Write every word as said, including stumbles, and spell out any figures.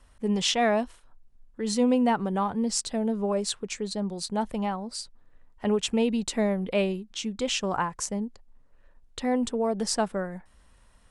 Then the sheriff, resuming that monotonous tone of voice which resembles nothing else, and which may be termed a judicial accent, turned toward the sufferer.